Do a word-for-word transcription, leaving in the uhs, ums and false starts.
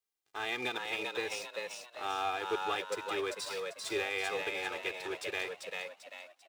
I am gonna paint this. Uh, I would like to do it today. I don't think I'm gonna get to it today.